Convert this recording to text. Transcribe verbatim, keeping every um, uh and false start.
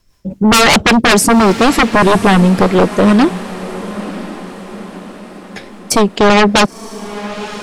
मैं अपन पर्सन होते हैं फिर पूरी प्लानिंग कर लेते हैं ना। ठीक है बस